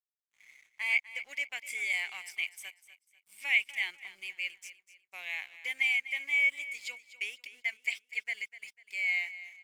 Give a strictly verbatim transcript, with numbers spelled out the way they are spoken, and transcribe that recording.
Nej, äh, och det är bara tio avsnitt, så att verkligen om ni vill bara... Den är, den är lite jobbig, den väcker väldigt mycket